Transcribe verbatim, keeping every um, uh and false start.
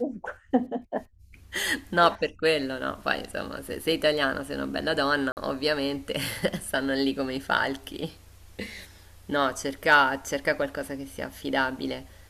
Comunque. No, per quello no. Poi insomma, se sei italiano, sei una bella donna, ovviamente stanno lì come i falchi. No, cerca, cerca qualcosa che sia affidabile.